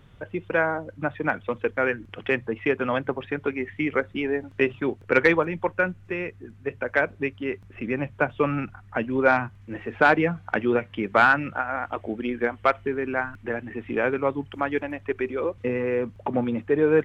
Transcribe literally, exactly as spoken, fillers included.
la cifra nacional, son cerca del ochenta y siete a noventa por ciento que sí reciben P G U. Pero acá igual es importante destacar de que si bien estas son ayudas necesarias, ayudas que van a, a cubrir gran parte de, la, de las necesidades de los adultos mayores en este periodo, eh, como Ministerio de